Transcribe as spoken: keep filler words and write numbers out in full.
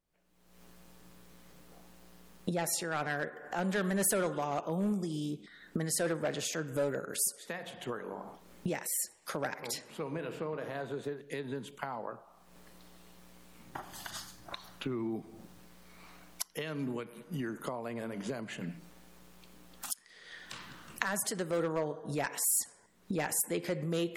Yes, Your Honor. Under Minnesota law, only Minnesota registered voters. Statutory law. Yes, correct. So, so Minnesota has it in its power to end what you're calling an exemption. As to the voter roll, yes. Yes, they could make